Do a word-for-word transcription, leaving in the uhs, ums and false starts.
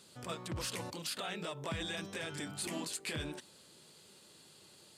Über Stock und Stein, dabei lernt er den Toast kennen.